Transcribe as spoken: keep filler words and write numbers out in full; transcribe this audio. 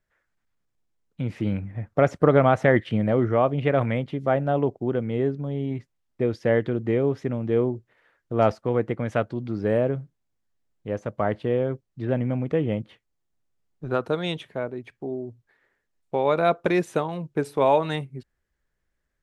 Enfim, para se programar certinho, né? O jovem geralmente vai na loucura mesmo e deu certo, deu, se não deu, lascou, vai ter que começar tudo do zero. E essa parte é, desanima muita gente. Exatamente, cara. E, tipo, fora a pressão pessoal, né?